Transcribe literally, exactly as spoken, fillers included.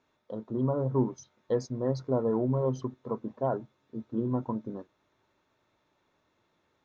El clima de Rus es mezcla de húmedo subtropical y clima continental.